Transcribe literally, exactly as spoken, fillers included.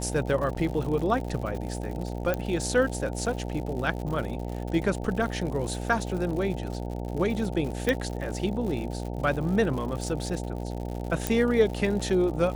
admits that there are people who would like to buy these things, but he asserts that such people lack money because production grows faster than wages, wages being fixed, as he believes, by the minimum of subsistence. A theory akin to the